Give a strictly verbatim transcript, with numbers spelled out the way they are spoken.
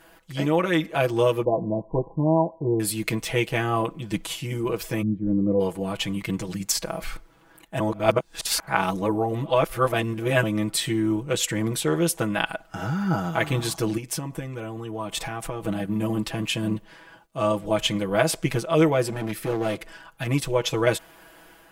You know what I, I love about Netflix now is you can take out the queue of things you're in the middle of watching. You can delete stuff. And into a streaming service than that. Ah. I can just delete something that I only watched half of and I have no intention of watching the rest, because otherwise it made me feel like I need to watch the rest.